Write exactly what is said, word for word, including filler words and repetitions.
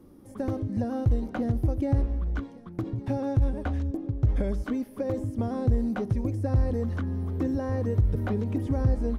Stop loving, can't forget her. Her sweet face smiling, get you excited, delighted, the feeling keeps rising.